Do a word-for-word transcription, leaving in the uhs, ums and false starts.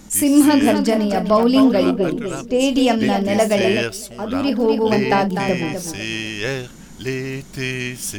ಸಿಂಹಗರ್ಜನೆಯ ಬೌಲಿಂಗ್ಗಳಿಗೆ ಸ್ಟೇಡಿಯಂನ ನೆಲಗಳೇ ಅದುರಿ ಹೋಗುವಂತಾಗಿದ್ದವು.